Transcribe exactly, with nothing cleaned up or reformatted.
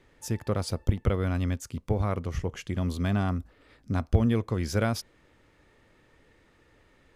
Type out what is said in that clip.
ktorá sa pripravuje na nemecký pohár, došlo k štyrom zmenám. Na pondelkový zraz